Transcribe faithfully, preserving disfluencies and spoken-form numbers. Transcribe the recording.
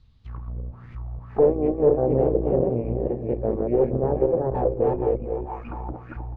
Fue en ese momento que se convirtió en una